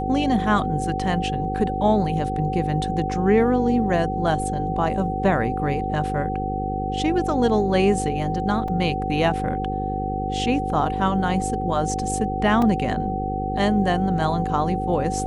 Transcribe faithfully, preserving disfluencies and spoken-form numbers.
Lena Houghton's attention could only have been given to the drearily read lesson by a very great effort. She was a little lazy and did not make the effort. She thought how nice it was to sit down again, and then the melancholy voice